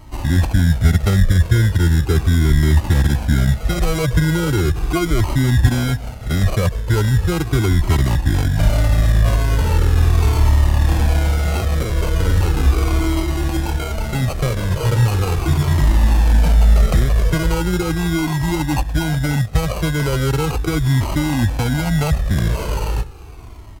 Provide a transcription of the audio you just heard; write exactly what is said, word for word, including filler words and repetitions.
Este importante centro educativo en nuestra región será lo primero, como siempre, en actualizarte la información. Estar informado. Extremadura vive el día después del paso de la borrasca Giselle.